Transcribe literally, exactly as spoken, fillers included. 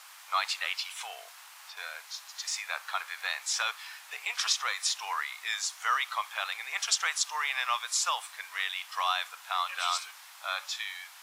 nineteen eighty-four to, to see that kind of event. So the interest rate story is very compelling, and the interest rate story in and of itself can really drive the pound down uh, to